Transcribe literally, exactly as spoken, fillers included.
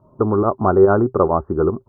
ുമുള്ള Malayali പ്രവാസികളും